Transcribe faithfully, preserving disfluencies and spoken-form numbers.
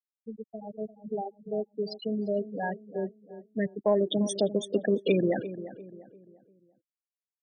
Blacksburg, Westernburg, Blacksburg Metropolitan Statistical Area.